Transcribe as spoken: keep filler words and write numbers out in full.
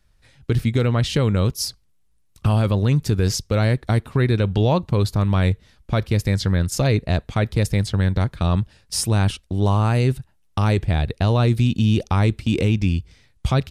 But if you go to my show notes, I'll have a link to this, but I, I created a blog post on my Podcast Answer Man site at podcastanswerman.com slash live iPad, L I V E I P A D, podcast